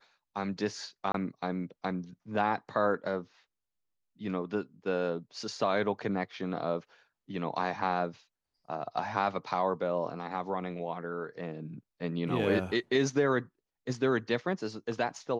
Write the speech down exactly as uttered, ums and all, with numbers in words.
I'm dis I'm I'm I'm that part of, you know, the the societal connection of, you know, I have uh, I have a power bill and I have running water, and and you know, yeah. it, it, is there a is there a difference? Is is that still